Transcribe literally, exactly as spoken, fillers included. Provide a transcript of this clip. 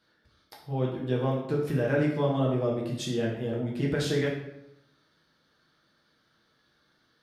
hogy ugye van többféle relik van, valami valami kicsi ilyen, ilyen új képességek.